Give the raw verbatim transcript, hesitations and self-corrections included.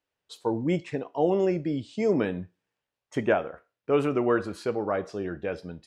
for we can only be human together. Those are the words of civil rights leader Desmond Tutu.